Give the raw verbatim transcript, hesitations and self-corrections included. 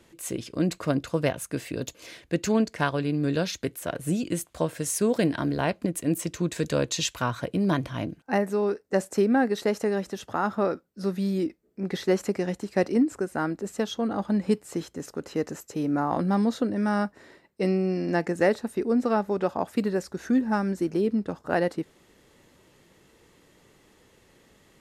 und kontrovers geführt, betont Caroline Müller-Spitzer. Sie ist Professorin am Leibniz-Institut für Deutsche Sprache in Mannheim. Also das Thema geschlechtergerechte Sprache sowie Geschlechtergerechtigkeit insgesamt ist ja schon auch ein hitzig diskutiertes Thema. Und man muss schon immer in einer Gesellschaft wie unserer, wo doch auch viele das Gefühl haben, sie leben doch relativ